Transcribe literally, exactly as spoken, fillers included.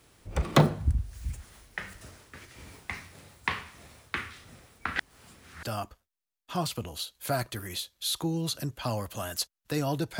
Stop. Hospitals, factories, schools, and power plants, they all depend